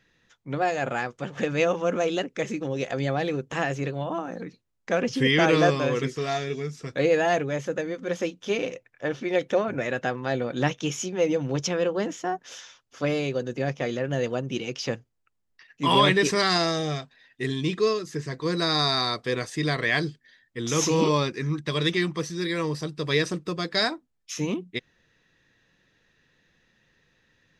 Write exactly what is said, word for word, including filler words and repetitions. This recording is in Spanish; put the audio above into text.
No me agarraba por hueveo por bailar, casi como que a mi mamá le gustaba decir como, oh, el cabro chico Sí, está bailando pero por así. eso da vergüenza. Oye, da vergüenza también, pero ¿sabes qué? Al fin y al cabo no era tan malo. Las que sí me dio mucha vergüenza fue cuando teníamos que bailar una de One Direction. Y Oh, teníamos en que... esa, el Nico se sacó la, pero así la real. El ¿Sí? loco, en un- ¿te acordás que hay un pasito que era un salto para allá, salto para acá? ¿Sí?